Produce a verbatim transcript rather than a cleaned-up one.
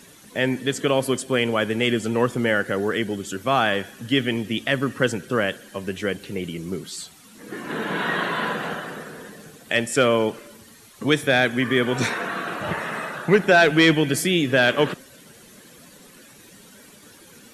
And this could also explain why the natives in North America were able to survive, given the ever-present threat of the dread Canadian moose. And so, with that, we'd be able to, with that, we'd be able to see that, okay,